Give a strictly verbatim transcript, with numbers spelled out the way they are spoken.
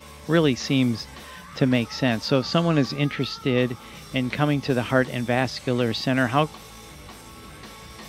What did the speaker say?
really seems to make sense. So if someone is interested in coming to the Heart and Vascular Center, how